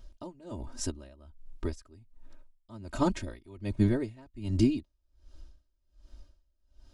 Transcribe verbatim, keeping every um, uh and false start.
"Oh no," said Layla, briskly. "On the contrary, it would make me very happy indeed."